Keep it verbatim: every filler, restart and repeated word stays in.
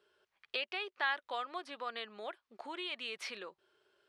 এটাই তাঁর কর্মজীবনের মোড় ঘুরিয়ে দিয়েছিল।